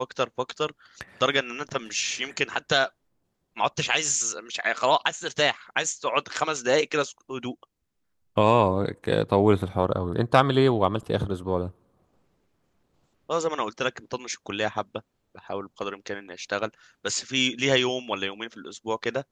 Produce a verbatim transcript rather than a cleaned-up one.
فاكتر فاكتر، لدرجه ان انت مش يمكن حتى ما عدتش عايز، مش عايز خلاص، عايز ترتاح، عايز تقعد خمس دقايق كده هدوء. اه ك- طولت الحوار قوي. انت عامل ايه وعملت ايه اخر اسبوع ده؟ اه زي ما انا قلت لك، مطنش الكليه حبه، بحاول بقدر الامكان اني اشتغل، بس في ليها يوم ولا يومين في الاسبوع كده